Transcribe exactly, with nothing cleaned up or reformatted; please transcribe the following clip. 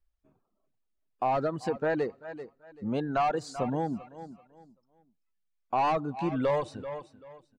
آدم سے پہلے من نار السموم، آگ کی لو سے،